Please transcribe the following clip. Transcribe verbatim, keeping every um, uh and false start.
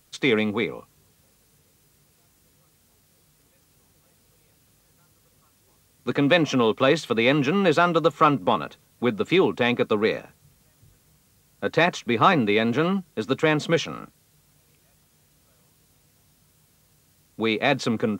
Steering wheel. The conventional place for the engine is under the front bonnet, with the fuel tank at the rear. Attached behind the engine is the transmission. We add some control